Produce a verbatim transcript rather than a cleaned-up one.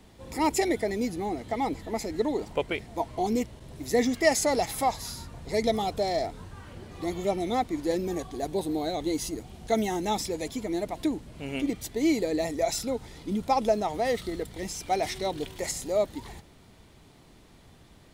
trentième économie du monde, comment ça commence à être gros, là. C'est pas pire. Bon, on est... vous ajoutez à ça la force réglementaire d'un gouvernement, puis vous avez une minute, la Bourse de Montréal revient ici, là. Comme il y en a en Slovaquie, comme il y en a partout. Mm-hmm. Tous les petits pays, là, l'Oslo. Ils nous parlent de la Norvège, qui est le principal acheteur de Tesla, puis